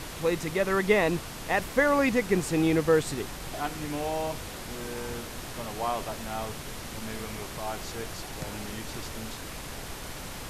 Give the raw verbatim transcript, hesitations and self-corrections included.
played together again at Fairleigh Dickinson University. Anthony Moore, we've gone a while back now, maybe when we were five, six, playing in the youth systems.